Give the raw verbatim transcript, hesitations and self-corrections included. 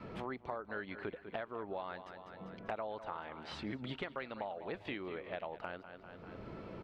every partner you could ever want at all times. You, you can't bring them all with you at all times.